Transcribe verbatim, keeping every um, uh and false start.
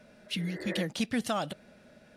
Real quick here. Keep your thought.